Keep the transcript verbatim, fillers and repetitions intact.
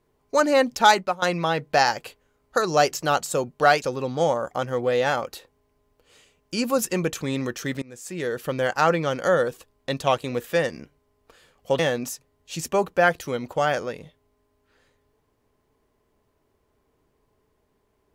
one hand tied behind my back, her lights not so bright, a little more on her way out. Eve was in between retrieving the seer from their outing on Earth and talking with Finn. Holding hands, she spoke back to him quietly.